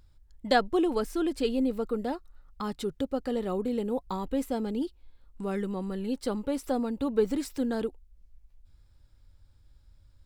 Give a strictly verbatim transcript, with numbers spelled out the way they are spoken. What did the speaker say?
డబ్బులు వసూలు చెయ్యనివ్వకుండా ఆ చుట్టుపక్కల రౌడీలను ఆపేసామని వాళ్ళు మమ్మల్ని చంపేస్తామంటూ బెదిరిస్తున్నారు.